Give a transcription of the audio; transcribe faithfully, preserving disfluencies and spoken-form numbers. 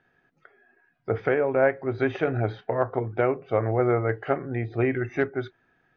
The failed acquisition has sparked doubts on whether the company's leadership is